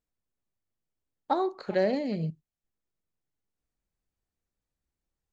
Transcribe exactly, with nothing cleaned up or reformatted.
아, 그래.